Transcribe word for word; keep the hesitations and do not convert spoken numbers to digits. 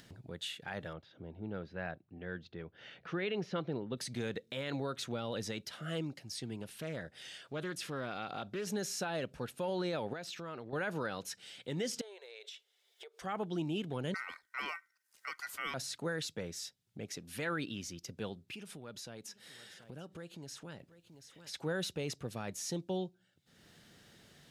which I don't. I mean, who knows that? Nerds do. Creating something that looks good and works well is a time-consuming affair. Whether it's for a, a business site, a portfolio, a restaurant, or whatever else, in this day and age, you probably need one. And Squarespace makes it very easy to build beautiful websites without breaking a sweat. Squarespace provides simple,